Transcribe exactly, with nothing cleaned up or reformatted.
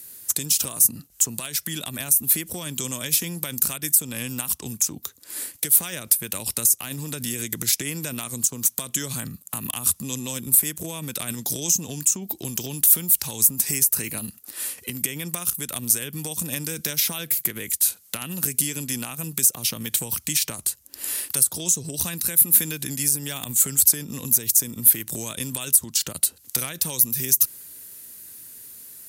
Auf den Straßen. Zum Beispiel am ersten Februar in Donaueschingen beim traditionellen Nachtumzug. Gefeiert wird auch das hundertjährige Bestehen der Narrenzunft Bad Dürheim am achten und neunten Februar mit einem großen Umzug und rund fünftausend Heesträgern. In Gengenbach wird am selben Wochenende der Schalk geweckt. Dann regieren die Narren bis Aschermittwoch die Stadt. Das große Hocheintreffen findet in diesem Jahr am fünfzehnten und sechzehnten Februar in Waldshut statt. dreitausend Heesträger